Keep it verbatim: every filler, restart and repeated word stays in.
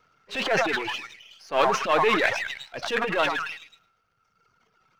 چه کسی باشید؟ سوال ساده ای است. از چه بدانید؟